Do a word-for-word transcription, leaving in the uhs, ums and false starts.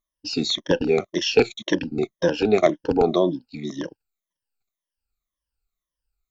L'officier supérieur et chef du cabinet d'un général commandant de division.